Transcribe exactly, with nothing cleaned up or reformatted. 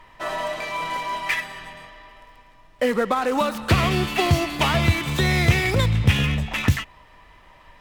Everybody was kung fu fighting.